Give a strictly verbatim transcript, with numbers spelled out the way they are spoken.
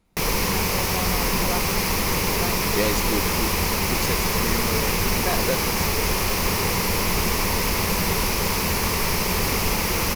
Yeah, it's good. Good sense of humor. Yeah, definitely.